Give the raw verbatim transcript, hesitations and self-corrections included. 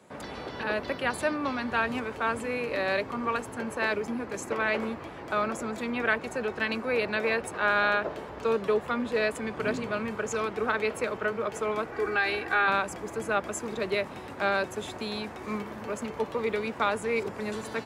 Tak já jsem momentálně ve fázi rekonvalescence a různého testování. Ono samozřejmě vrátit se do tréninku je jedna věc a to doufám, že se mi podaří velmi brzo. Druhá věc je opravdu absolvovat turnaj a spousta zápasů v řadě, což v té vlastně po covidové fázi úplně zase tak